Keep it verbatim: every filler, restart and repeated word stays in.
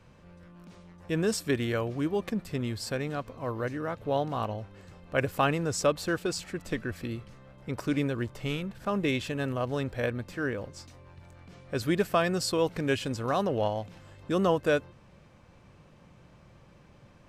In this video, we will continue setting up our ReadyRock wall model by defining the subsurface stratigraphy, including the retained foundation and leveling pad materials. As we define the soil conditions around the wall, you'll note that